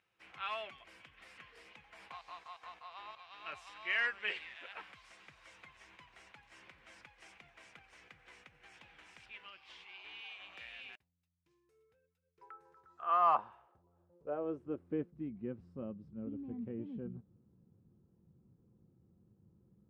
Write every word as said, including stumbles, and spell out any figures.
Oh my. That scared me. Ah, that was the fifty gift subs notification.